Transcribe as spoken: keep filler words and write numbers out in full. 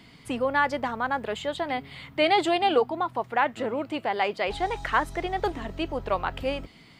સિંહોના જે ધામાના દ્રશ્યો છે ને તેને જોઈને લોકોમાં ફફડાટ જરૂરથી ફેલાઈ જાય છે અને ખાસ કરીને તો ધરતીપુત્રોમાં.